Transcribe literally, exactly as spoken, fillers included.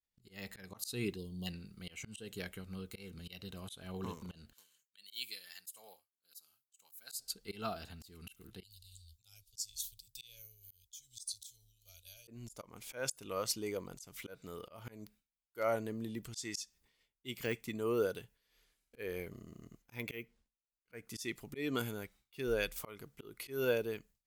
Ja, jeg kan godt se det, men, men jeg synes ikke, jeg har gjort noget galt, men ja, det er da også ærgerligt, mm. men, men ikke, at han står, altså, står fast, eller at han siger undskyld. Det. Nej, præcis, fordi det er jo typisk de to udveje, der er. Enten står man fast, eller også ligger man sig fladt ned, og han gør nemlig lige præcis ikke rigtig noget af det. Øhm, han kan ikke rigtig se problemet, han er ked af, at folk er blevet ked af det,